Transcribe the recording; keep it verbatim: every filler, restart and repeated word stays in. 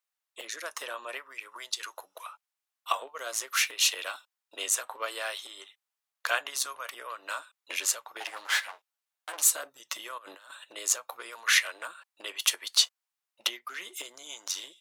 enjura teramara obwire bwingi erikugwa aho buraze kusheshera neeza kuba yahiire kandi eizooba ryona niriza kuba ery'omushana kandi sabiiti yoona neeza kuba ey'omushana n'ebicu bikye. Diguri enyingi